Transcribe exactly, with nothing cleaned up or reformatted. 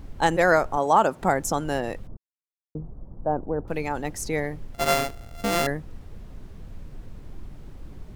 And there are a lot of parts on the that we're putting out next year.